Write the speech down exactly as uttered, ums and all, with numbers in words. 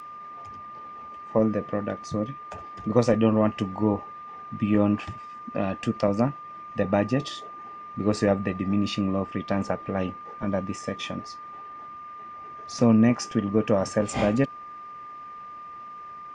hold the product, sorry, because I don't want to go beyond uh, two thousand, the budget, because we have the diminishing law of returns applying under these sections. So next we'll go to our sales budget.